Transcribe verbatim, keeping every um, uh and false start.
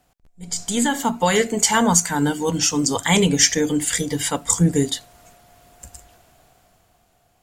Mit dieser verbeulten Thermoskanne wurden schon so einige Störenfriede verprügelt.